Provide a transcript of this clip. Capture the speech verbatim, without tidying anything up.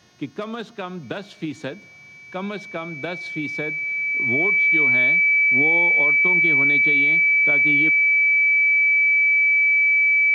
कि कम अज़ कम दस फीसद कम अज़ कम दस फीसद वोट्स जो हैं वो औरतों के होने चाहिए, ताकि ये